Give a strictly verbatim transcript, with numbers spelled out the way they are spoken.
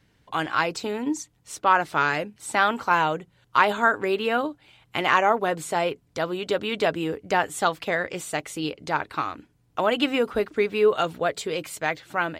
on iTunes, Spotify, SoundCloud, iHeartRadio, and at our website, w w w dot self care is sexy dot com. I want to give you a quick preview of what to expect from